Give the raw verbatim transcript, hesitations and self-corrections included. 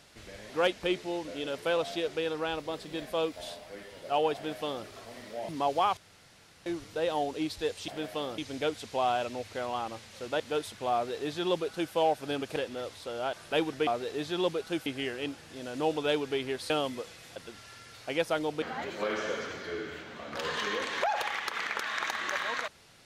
Great people, you know, fellowship, being around a bunch of good folks, always been fun. My wife, they own E-Step. She's been fun. Keeping goat supply out of North Carolina. So they goat supply. It's just a little bit too far for them to cut it up. So I, they would be. It's just a little bit too far here. And you know, normally they would be here some, but the, I guess I'm gonna be.